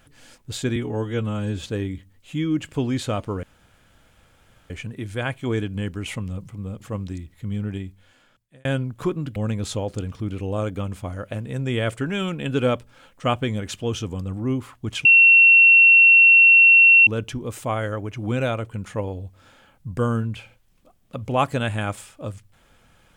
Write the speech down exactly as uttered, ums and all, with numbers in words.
The city organized a huge police operation, evacuated neighbors from the from the from the community, and couldn't. Morning assault that included a lot of gunfire, and in the afternoon ended up dropping an explosive on the roof, which led to a fire which went out of control, burned a block and a half of